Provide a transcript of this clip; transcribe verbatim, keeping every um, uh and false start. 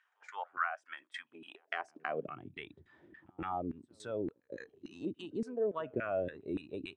sexual harassment to be asked out on a date. Um, so uh, isn't there like a, a,